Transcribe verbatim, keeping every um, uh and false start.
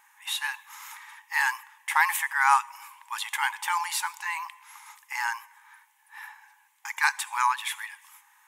he said, and trying to figure out, was he trying to tell me something? And I got to, well, I'll just read it.